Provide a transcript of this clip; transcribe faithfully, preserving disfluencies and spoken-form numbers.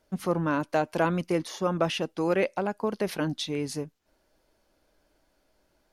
informata tramite il suo ambasciatore alla corte francese.